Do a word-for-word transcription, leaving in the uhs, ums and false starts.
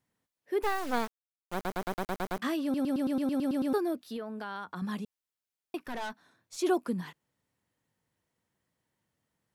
普段は太陽の気温があまりから白くなる。